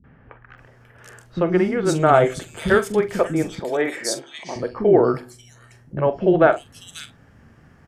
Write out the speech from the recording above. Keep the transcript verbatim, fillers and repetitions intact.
So I'm going to use a knife to carefully cut the insulation on the cord, and I'll pull that